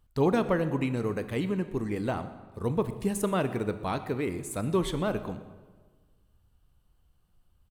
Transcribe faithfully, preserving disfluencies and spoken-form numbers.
தோடா பழங்குடியினரோட கைவினைப் பொருள் எல்லாம் ரொம்ப வித்தியாசமா இருக்கிறத பார்க்கவே சந்தோஷமா இருக்கும்.